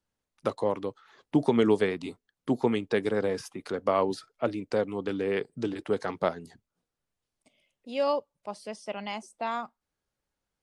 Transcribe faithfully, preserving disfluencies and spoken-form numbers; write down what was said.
d'accordo? Tu come lo vedi? Tu come integreresti Clubhouse all'interno delle, delle tue campagne? Io posso essere onesta,